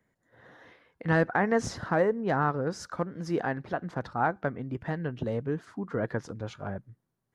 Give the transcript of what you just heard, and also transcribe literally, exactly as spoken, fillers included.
Innerhalb eines halben Jahres konnten sie einen Plattenvertrag beim Independent-Label Food Records unterschreiben.